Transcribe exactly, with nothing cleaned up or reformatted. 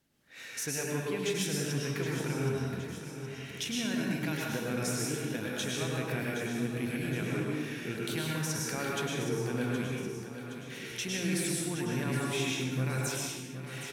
Să ne apropiem și să ne judecăm împreună. Cine a ridicat de la răsărit pe acela pe care în neprihănirea lui îl cheamă să calce pe urmele lui? Cine îi supune neamul și împărații?